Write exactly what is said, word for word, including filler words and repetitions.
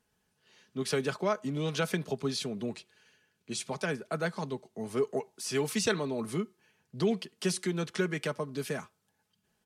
Donc ça veut dire quoi? Ils nous ont déjà fait une proposition. Donc les supporters ils disent ah d'accord, donc on veut, on, c'est officiel maintenant, on le veut. Donc qu'est-ce que notre club est capable de faire?